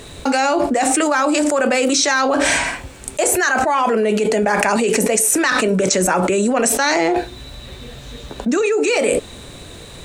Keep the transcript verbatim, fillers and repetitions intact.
Go that flew out here for the baby shower. It's not a problem to get them back out here because they smacking bitches out there. You understand? Do you get it?